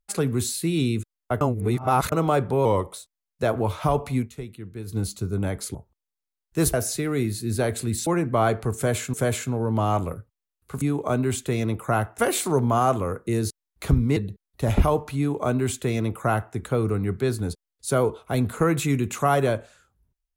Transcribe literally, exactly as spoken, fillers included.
actually receive a one of my books that will help you take your business to the next level. This series is actually sorted by professional, professional remodeler. You understand and crack. Professional remodeler is committed to help you understand and crack the code on your business. So I encourage you to try to